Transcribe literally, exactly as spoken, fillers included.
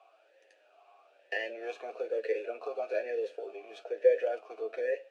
And you're just going to click OK. You don't click onto any of those folders. You just click that drive, click OK.